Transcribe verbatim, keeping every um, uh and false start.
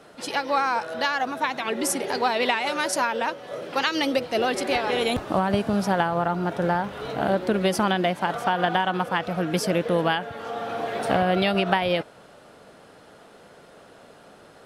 ci ak waa Daara Mafatihul Bichri ak waa Wilaya macha allah kon am nañ mbégte lool ci teewaay. waaleykum salaam wa rahmatulah tur bi soxna Ndeye Fatou Fall la Daara Mafatihul Bichri Touba ñoo ngi bàyyeeku.